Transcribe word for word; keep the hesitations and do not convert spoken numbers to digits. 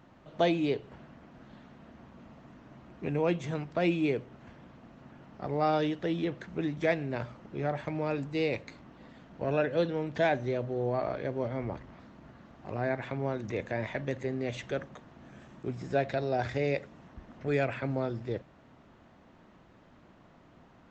طيب من وجه طيب، الله يطيبك بالجنة ويرحم والديك. والله العود ممتاز يا أبو يا أبو عمر، الله يرحم والديك. أنا حبيت إني أشكرك وجزاك الله خير ويرحم والديك.